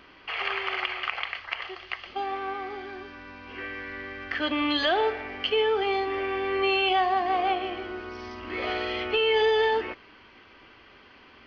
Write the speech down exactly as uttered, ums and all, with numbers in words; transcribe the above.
Couldn't look you in the eyes. You